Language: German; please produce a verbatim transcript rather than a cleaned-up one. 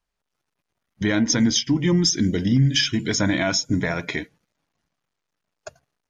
Während seines Studiums in Berlin schrieb er seine ersten Werke.